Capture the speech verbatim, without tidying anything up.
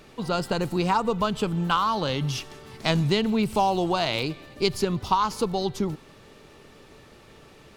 tells us that if we have a bunch of knowledge and then we fall away, it's impossible to